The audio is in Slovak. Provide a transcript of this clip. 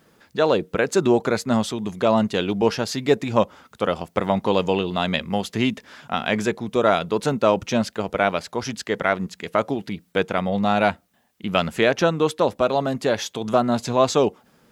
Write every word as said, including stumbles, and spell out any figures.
Ďalej predsedu okresného súdu v Galante Ľuboša Sigetyho, ktorého v prvom kole volil najmä Most Hit, a exekútora a docenta občianskeho práva z Košickej právnickej fakulty Petra Molnára. Ivan Fiačan dostal v parlamente až stodvanásť hlasov.